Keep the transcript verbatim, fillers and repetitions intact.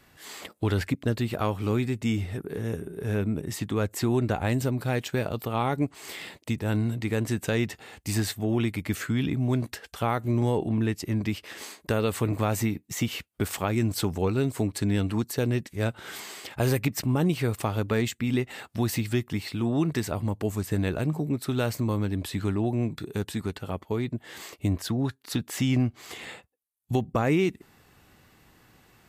Oder es gibt natürlich auch Leute, die äh, äh, Situationen der Einsamkeit schwer ertragen, die dann die ganze Zeit dieses wohlige Gefühl im Mund tragen, nur um letztendlich da davon quasi sich befreien zu wollen. Funktionieren tut's ja nicht, ja. Also da gibt's mannigfache Beispiele, wo es sich wirklich lohnt, das auch mal professionell angucken zu lassen, weil man den Psychologen, äh, Psychotherapeuten hinzuzuziehen. Wobei